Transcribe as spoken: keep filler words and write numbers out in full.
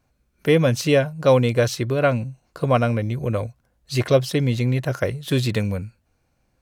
बे मानसिया गावनि गासिबो रां खोमानांनायनि उनाव जिख्लाबसे मिजिंनि थाखाय जुजिदोंमोन।